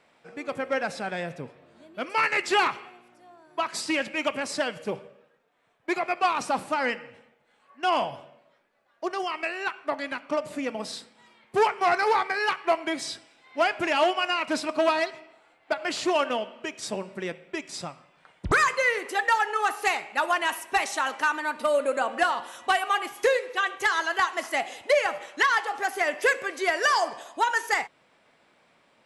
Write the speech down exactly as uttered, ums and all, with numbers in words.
Big up your brother side here too. The manager, backstage, big up yourself too. Big up the boss of foreign. No. You don't want me locked down in a club famous. Portmore, you don't want me locked down this. When I play a woman artist look a while, but me sure no big sound play a big song. Ready, you don't know, say, that one is special coming on to do dub, no. But your money stink and tall, and that me say, Dave, large up yourself, Triple J, loud, what me say?